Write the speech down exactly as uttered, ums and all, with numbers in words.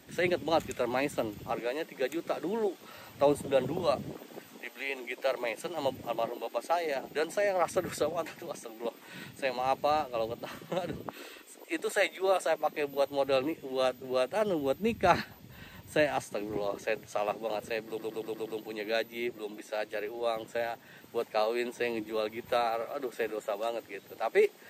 Saya ingat banget gitar Mason, harganya tiga juta dulu, tahun sembilan dua. Dibeliin gitar Mason sama almarhum bapak saya. Dan saya ngerasa dosa banget tuh, astagfirullah. Saya maaf Pak kalau kata, aduh. Itu saya jual, saya pakai buat modal nih, buat buat anu, buat nikah. Saya astagfirullah, saya salah banget. Saya belum belum belum belum punya gaji, belum bisa cari uang. Saya buat kawin, saya ngejual gitar. Aduh, saya dosa banget gitu. Tapi